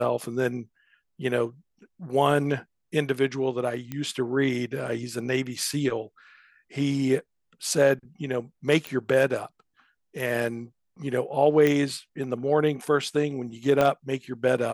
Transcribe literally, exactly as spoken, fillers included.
myself. And then, you know, one individual that I used to read, uh, he's a Navy SEAL. He said, you know, make your bed up, and, you know, always in the morning, first thing when you get up, make your bed up.